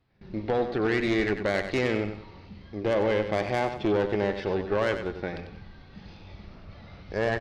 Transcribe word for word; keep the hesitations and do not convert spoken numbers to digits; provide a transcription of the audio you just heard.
bolt the radiator back in. That way if I have to, I can actually drive the thing.